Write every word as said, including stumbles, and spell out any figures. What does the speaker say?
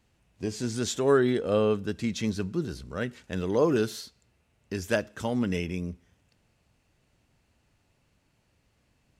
This is the story of the teachings of Buddhism, right? And the lotus is that culminating